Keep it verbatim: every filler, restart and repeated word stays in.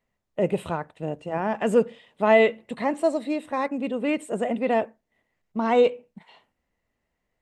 äh, gefragt wird, ja. Also, weil du kannst da so viel fragen, wie du willst. Also entweder Mei